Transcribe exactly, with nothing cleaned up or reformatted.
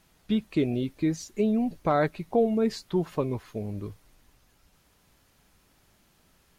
Piqueniques em um parque com uma estufa no fundo.